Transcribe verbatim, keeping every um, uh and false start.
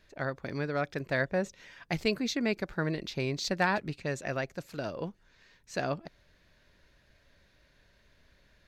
our appointment with a reluctant therapist. I think we should make a permanent change to that because I like the flow. So